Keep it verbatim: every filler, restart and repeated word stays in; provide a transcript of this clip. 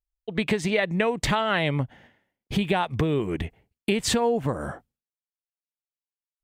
because he had no time, he got booed. It's over.